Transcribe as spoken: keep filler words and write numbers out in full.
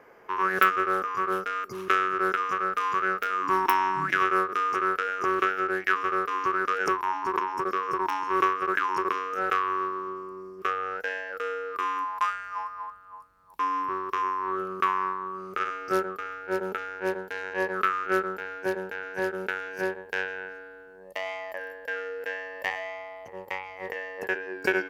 Thank